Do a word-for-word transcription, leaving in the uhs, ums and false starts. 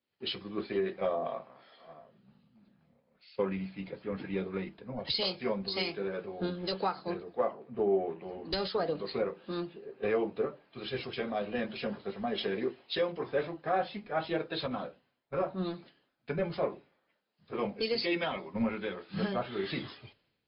e produce a, a solidificación sería do leite, non? A absorción sí, do leite sí. do, mm, do cuajo, do, cuajo do, do, do suero, do suero. Mm. é outra, entón eso xa é máis lento, xa é un proceso máis serio, xa é un proceso casi, casi artesanal, verdad? Mm. Entendemos algo? Perdón, expliqueime algo, non me entendo, no caso de sí.